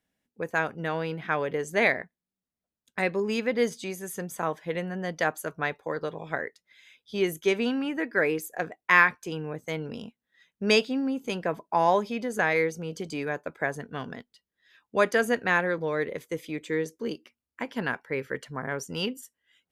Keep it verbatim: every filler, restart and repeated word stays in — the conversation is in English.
without knowing how it is there. I believe it is Jesus himself hidden in the depths of my poor little heart. He is giving me the grace of acting within me, making me think of all he desires me to do at the present moment. What does it matter, Lord, if the future is bleak? I cannot pray for tomorrow's needs.